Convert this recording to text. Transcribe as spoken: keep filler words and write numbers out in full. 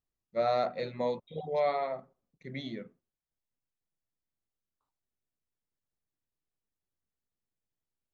فالموضوع كبير.